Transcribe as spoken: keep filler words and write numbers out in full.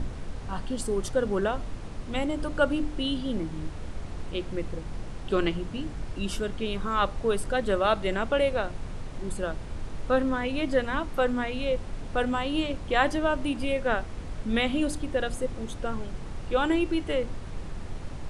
आखिर सोचकर बोला, मैंने तो कभी पी ही नहीं। एक मित्र, क्यों नहीं पी? ईश्वर के यहाँ आपको इसका जवाब देना पड़ेगा। दूसरा, फरमाइए जनाब, फरमाइए फरमाइए, क्या जवाब दीजिएगा? मैं ही उसकी तरफ से पूछता हूँ, क्यों नहीं पीते?